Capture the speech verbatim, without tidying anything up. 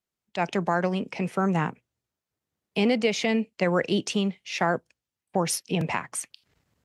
Doctor Bartolink confirmed that. In addition, there were eighteen sharp force impacts.